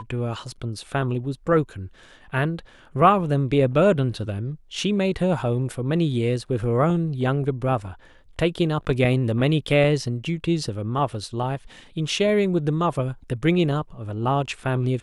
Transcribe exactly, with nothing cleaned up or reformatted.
to her husband's family was broken, and, rather than be a burden to them, she made her home for many years with her own younger brother, taking up again the many cares and duties of a mother's life in sharing with the mother the bringing up of a large family of